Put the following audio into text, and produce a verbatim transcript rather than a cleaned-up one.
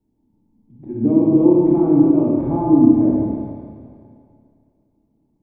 those, those kinds of commentaries